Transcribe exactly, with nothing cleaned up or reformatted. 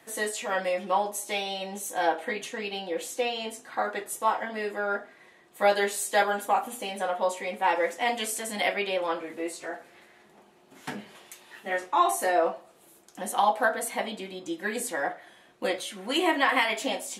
This is to remove mold stains, uh, pre-treating your stains, carpet spot remover, for other stubborn spots and stains on upholstery and fabrics, and just as an everyday laundry booster. There's also this all-purpose heavy-duty degreaser, which we have not had a chance to